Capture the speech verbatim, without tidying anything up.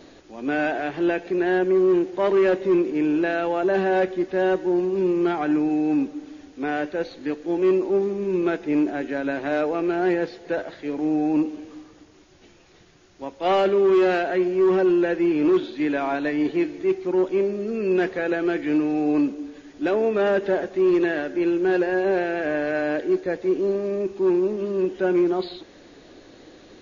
وما أهلكنا من قرية إلا ولها كتاب معلوم ما تسبق من أمة أجلها وما يستأخرون وقالوا يا أيها الذي نزل عليه الذكر إنك لمجنون لو ما تأتينا بالملائكة إن كنت من الصالحين